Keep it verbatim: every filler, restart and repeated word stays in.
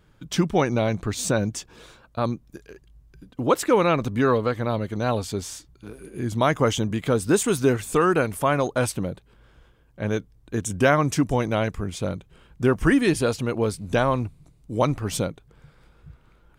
two point nine percent. Um, what's going on at the Bureau of Economic Analysis is my question, because this was their third and final estimate, and it, it's down two point nine percent. Their previous estimate was down one percent.